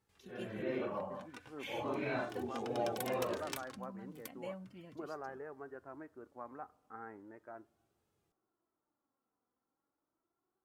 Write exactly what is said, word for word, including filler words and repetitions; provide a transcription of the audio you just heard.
ละลายความเห็นแก่ตัวเมื่อละลายแล้วมันจะทำให้เกิดความละอายในการ